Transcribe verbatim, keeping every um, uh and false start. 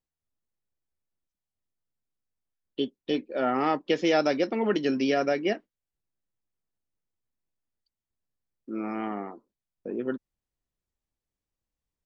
टिक टिक, हाँ अब कैसे याद आ गया तुमको, बड़ी जल्दी याद आ गया। हाँ सही है फिर।